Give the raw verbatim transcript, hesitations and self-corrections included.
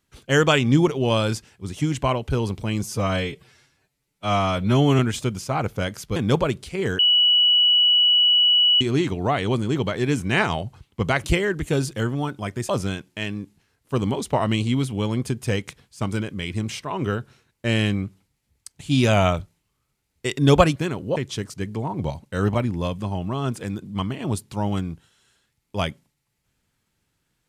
Everybody knew what it was. It was a huge bottle of pills in plain sight. Uh, no one understood the side effects, but nobody cared. Illegal, right? It wasn't illegal, but it is now. But back cared because everyone, like they said, wasn't. And for the most part, I mean, he was willing to take something that made him stronger. And he, uh, it, nobody then it was. Chicks dig the long ball. Everybody loved the home runs. And my man was throwing like